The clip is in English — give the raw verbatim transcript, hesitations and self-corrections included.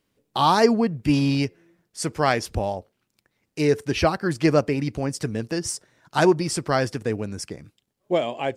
I would be surprised, Paul, if the Shockers give up eighty points to Memphis. I would be surprised if they win this game. Well, I